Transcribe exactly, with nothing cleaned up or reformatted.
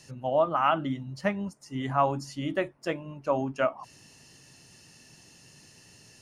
我那年青時候似的正做著